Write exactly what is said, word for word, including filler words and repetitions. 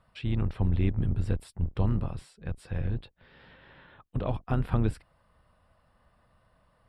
schien und vom Leben im besetzten Donbass erzählt. Und auch Anfang des